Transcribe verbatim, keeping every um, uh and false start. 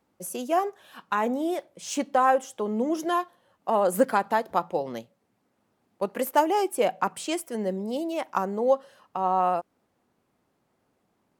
россиян, они считают, что нужно э, закатать по полной. Вот представляете, общественное мнение, оно э,